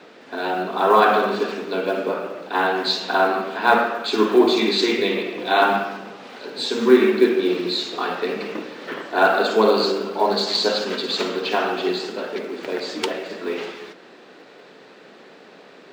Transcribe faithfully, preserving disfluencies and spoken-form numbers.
Um, I arrived on the fifth of November, and um, I have to report to you this evening um, some really good news, I think, uh, as well as an honest assessment of some of the challenges that I think we face collectively.